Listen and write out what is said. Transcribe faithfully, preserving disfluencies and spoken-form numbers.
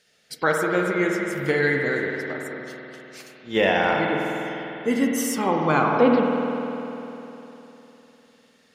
expressive as he is, he's very, very expressive. Yeah. They did, they did so well. They did